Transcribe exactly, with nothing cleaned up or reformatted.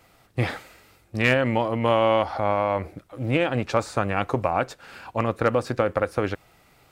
Nie. Nie, mo, mo, uh, nie ani čas sa nejako báť. Ono treba si to aj predstaviť, že